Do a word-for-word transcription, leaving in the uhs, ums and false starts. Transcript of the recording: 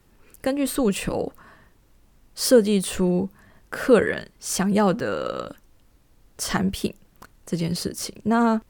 根据诉求设计出客人想要的产品这件事情。那